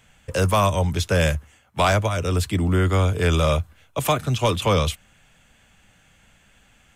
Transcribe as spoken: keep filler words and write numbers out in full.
advarer om, hvis der er vejarbejde eller sket ulykker, eller og fartkontrol, tror jeg også.